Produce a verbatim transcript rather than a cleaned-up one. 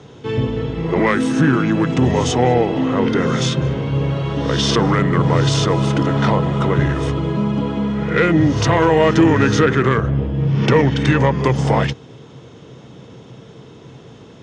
Though I fear you would doom us all, Aldaris, I surrender myself to the Conclave. End Taro Adun, Executor! Don't give up the fight!